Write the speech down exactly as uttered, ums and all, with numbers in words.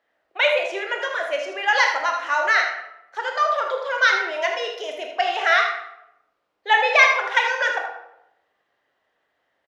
ไม่เสียชีวิตมันก็เหมือนเสียชีวิตแล้วแหละสำหรับเขาน่ะเขาจะต้องทนทุกข์ทรมานอยู่อย่างนั้นมีกี่สิบปีฮะแล้วนี่ญาติคนไข้กำลังจะ